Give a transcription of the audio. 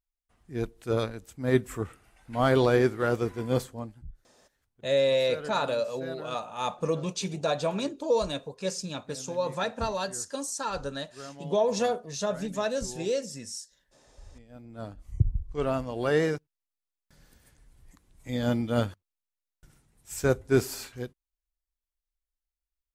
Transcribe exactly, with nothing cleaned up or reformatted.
It, uh, it's made for my lathe rather than this one. É, cara, o, a, a produtividade aumentou, né? Porque assim, a pessoa vai para lá descansada, né? Igual já, já vi várias vezes. And, uh, put on the lathe and uh, set this at